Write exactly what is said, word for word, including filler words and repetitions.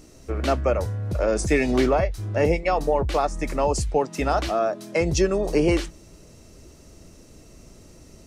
ነበረው ስቲሪንግ ዊል ላይ ይሄኛው ሞር ፕላስቲክ ነው ስፖርቲ ናት ኢንጂኑ ይሄ